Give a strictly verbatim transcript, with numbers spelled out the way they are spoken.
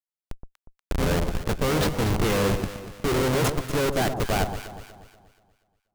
The first thing is, it will flow back to back.